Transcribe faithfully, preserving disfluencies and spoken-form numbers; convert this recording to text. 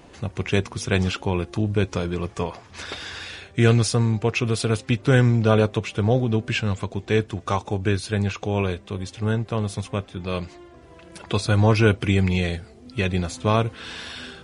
na početku srednje škole tube, to je bilo to. I onda sam počeo da se raspitujem da li ja to uopšte mogu da upišem na fakultetu, kako bez srednje škole tog instrumenta. Onda sam shvatio da to sve može, prijem nije jedina stvar.